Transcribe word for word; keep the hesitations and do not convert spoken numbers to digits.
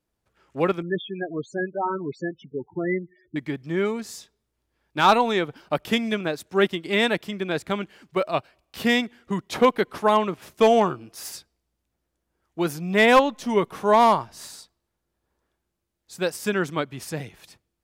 What are the mission that we're sent on? We're sent to proclaim the good news. Not only of a kingdom that's breaking in, a kingdom that's coming, but a king who took a crown of thorns, was nailed to a cross so that sinners might be saved.